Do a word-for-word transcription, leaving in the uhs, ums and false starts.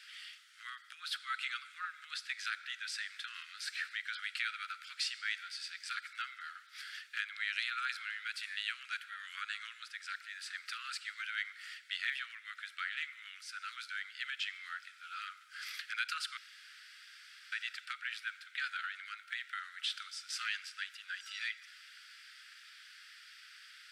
We're both working on almost exactly the same task because we cared about approximate versus exact number. And we realized when we met in Lyon that we were running almost exactly the same task. You were doing behavioral work with bilinguals, and I was doing imaging work in the lab. And the task was I need to publish them together in one paper, which was Science nineteen ninety-eight.